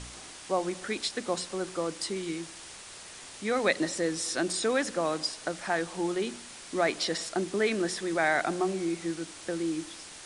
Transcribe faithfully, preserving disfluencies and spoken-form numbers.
while we preach the gospel of God to you. You are witnesses, and so is God, of how holy, righteous and blameless we were among you who believed.